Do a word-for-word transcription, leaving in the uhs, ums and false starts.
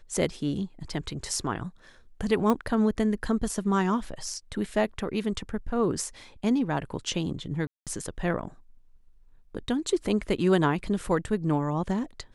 said he, attempting to smile, "but it won't come within the compass of my office to effect or even to propose any radical change in Her Grace's apparel. But don't you think that you and I can afford to ignore all that?"